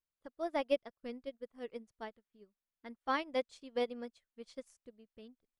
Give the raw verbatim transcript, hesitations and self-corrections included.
Suppose I get acquainted with her in spite of you, and find that she very much wishes to be painted.